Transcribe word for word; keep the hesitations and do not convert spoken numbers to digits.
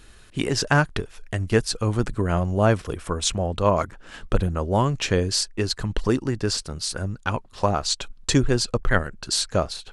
He is active and gets over the ground lively for a small dog, but in a long chase is completely distanced and outclassed to his apparent disgust.